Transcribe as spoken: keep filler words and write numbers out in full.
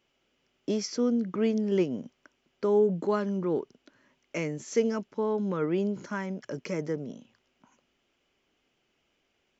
Yishun Green LINK Toh Guan Road and Singapore Maritime Academy